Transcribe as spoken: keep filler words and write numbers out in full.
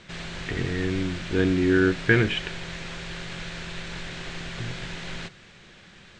and then you're finished.